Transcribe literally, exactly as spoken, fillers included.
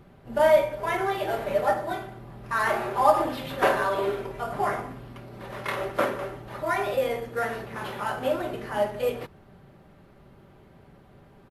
But finally, okay, let's look at all the nutritional values of corn. Corn is grown as a cash crop mainly because it